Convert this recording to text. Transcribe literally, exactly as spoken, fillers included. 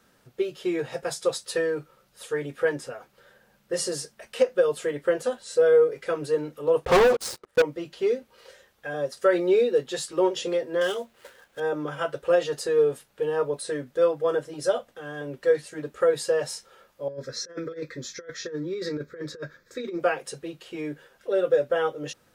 B Q Hephaestus two three D printer. This is a kit build three D printer, so it comes in a lot of parts from B Q. Uh, it's very new, they're just launching it now. Um, I had the pleasure to have been able to build one of these up and go through the process of assembly, construction, and using the printer, feeding back to B Q a little bit about the machine.